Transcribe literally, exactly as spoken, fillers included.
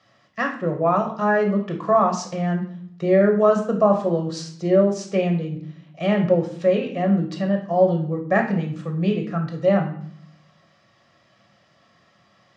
After a while I looked across, and there was the buffalo still standing, and both Fay and Lieutenant Alden were beckoning for me to come to them.